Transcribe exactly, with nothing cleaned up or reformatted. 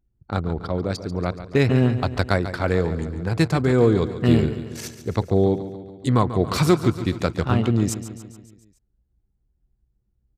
あの、顔出してもらっうて、あっん。たかいカレーをみんなで食べようよっていう、うん。やっぱこう、今こう家族って言ったってほはい。んとに